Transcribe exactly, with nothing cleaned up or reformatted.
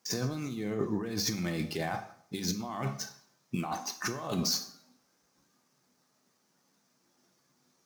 Seven-year resume gap is marked, not drugs.